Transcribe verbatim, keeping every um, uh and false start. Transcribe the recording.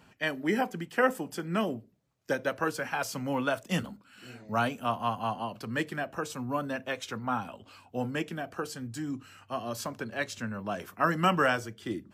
And we have to be careful to know that that person has some more left in them, yeah. right? Uh, uh, uh, uh, to making that person run that extra mile or making that person do uh, uh, something extra in their life. I remember as a kid,